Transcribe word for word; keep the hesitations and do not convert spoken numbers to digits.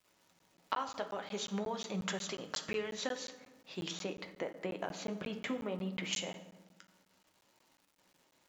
Asked about his most interesting experiences, he said that there are simply too many to share.